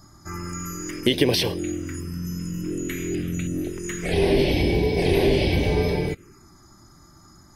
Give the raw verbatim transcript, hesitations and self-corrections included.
行きましょう。